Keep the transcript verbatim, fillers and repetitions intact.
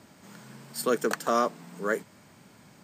Select up top, right